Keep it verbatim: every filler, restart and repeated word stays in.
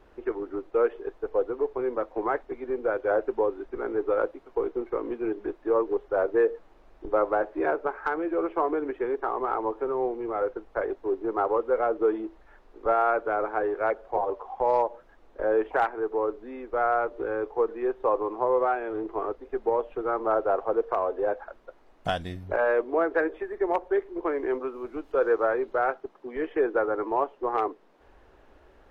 که وجود داشت استفاده بکنیم و کمک بگیریم در جهت بازرسی و نظارتی که خودتون شما میدونید بسیار گسترده و وسیع است و همه جا رو شامل میشه، یعنی تمام اماکن عمومی، مراکز تهیه توزیع مواد غذایی و در حقیقت پارک ها، شهر بازی و کلیه سالن ها و امکاناتی که باز شدن و در حال فعالیت هستن. بله. مهمترین چیزی که ما فکر میکنیم امروز وجود داره و این بحث پویش زدن ماسک رو هم